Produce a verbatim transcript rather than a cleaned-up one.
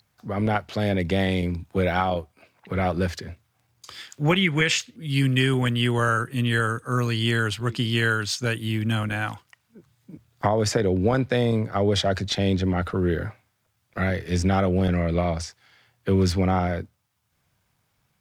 I'm not playing a game without without lifting. What do you wish you knew when you were in your early years, rookie years, that you know now? I always say the one thing I wish I could change in my career, right, is not a win or a loss. It was when I